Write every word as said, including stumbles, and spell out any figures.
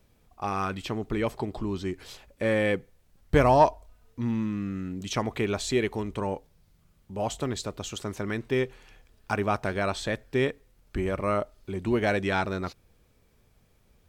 a diciamo playoff conclusi, eh, però mh, diciamo che la serie contro Boston è stata sostanzialmente arrivata a gara sette per le due gare di Harden.